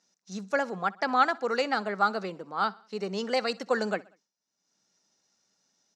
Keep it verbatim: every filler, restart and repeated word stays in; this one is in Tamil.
இவ்வளவு மட்டமான பொருளை நாங்கள் வாங்க வேண்டுமா? இதை நீங்களே வைத்துக் கொள்ளுங்கள்.